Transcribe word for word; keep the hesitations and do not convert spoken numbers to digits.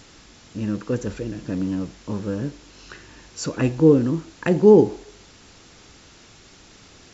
you know, because the friend are coming o- over so I go you know I go